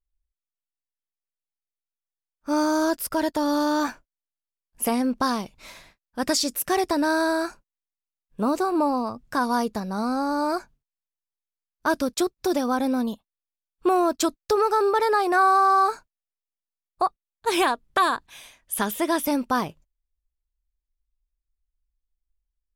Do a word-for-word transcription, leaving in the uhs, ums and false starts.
あー疲れたー。先輩、私疲れたなー。喉も渇いたなー。あとちょっとで終わるのに、もうちょっとも頑張れないなー。お、やった。さすが先輩。